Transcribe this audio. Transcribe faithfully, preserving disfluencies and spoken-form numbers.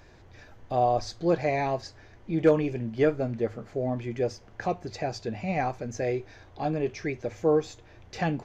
Uh, split halves, you don't even give them different forms. You just cut the test in half and say, I'm going to treat the first ten